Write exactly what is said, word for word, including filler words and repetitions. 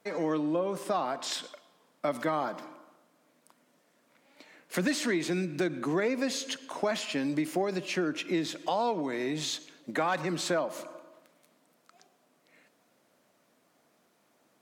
or low thoughts of God. For this reason, the gravest question before the church is always God himself.